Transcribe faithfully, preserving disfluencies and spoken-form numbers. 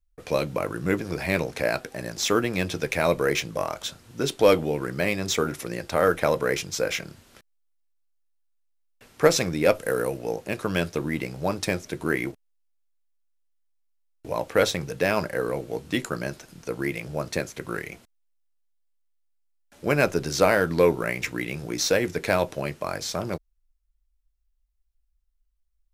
plug by removing the handle cap and inserting into the calibration box. This plug will remain inserted for the entire calibration session. Pressing the up arrow will increment the reading one-tenth degree, while pressing the down arrow will decrement the reading one-tenth degree. When at the desired low range reading, we save the cal point by simultaneously